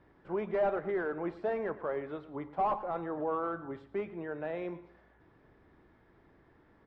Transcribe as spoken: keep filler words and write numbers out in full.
As we gather here and we sing your praises, we talk on your word, we speak in your name,